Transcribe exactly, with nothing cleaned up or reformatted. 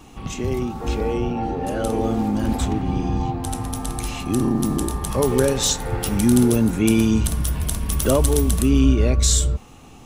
J K Elemental E, Q Arrest U and V, double V X